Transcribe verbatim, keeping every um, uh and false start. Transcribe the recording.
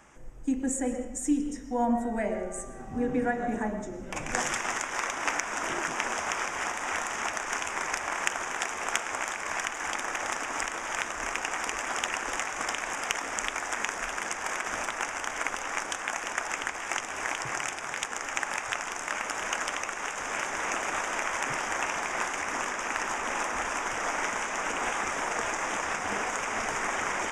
Keep a seat warm for Wales. We'll be right behind you.